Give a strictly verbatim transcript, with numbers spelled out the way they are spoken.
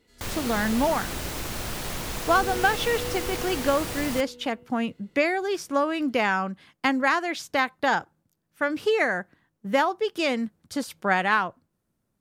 to learn more. While the mushers typically go through this checkpoint barely slowing down and rather stacked up, from here, they'll begin to spread out.